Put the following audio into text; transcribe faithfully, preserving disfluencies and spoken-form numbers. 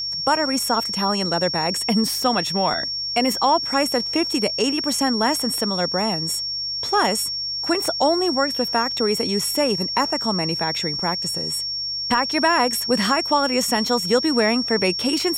buttery soft Italian leather bags, and so much more. And is all priced at fifty to eighty percent less than similar brands. Plus, Quince only works with factories that use safe and ethical manufacturing practices. Pack your bags with high-quality essentials you'll be wearing for vacations